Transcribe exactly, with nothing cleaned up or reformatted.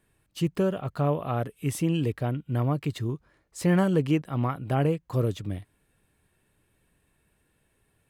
ᱪᱤᱛᱟᱹᱨ ᱟᱸᱠᱟᱣ ᱟᱨ ᱤᱥᱤᱱ ᱞᱮᱠᱟᱱ ᱱᱟᱣᱟ ᱠᱤᱪᱷᱩ ᱥᱮᱬᱟ ᱞᱟᱹᱜᱤᱫ ᱟᱢᱟᱜ ᱫᱟᱲᱮ ᱠᱷᱚᱨᱚᱡ ᱢᱮ ᱾